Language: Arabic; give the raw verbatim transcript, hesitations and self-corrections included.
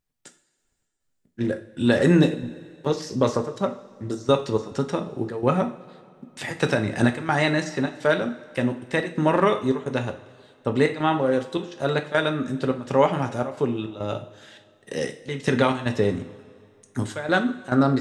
لا، لان بص بساطتها بالظبط، بساطتها وجوها في حتة تانية. انا كان معايا ناس هناك فعلا كانوا تالت مرة يروحوا دهب. طب ليه يا جماعة ما غيرتوش؟ قال لك فعلا انتوا لما تروحوا هتعرفوا ال- آه، ليه بترجعوا هنا تاني. وفعلا انا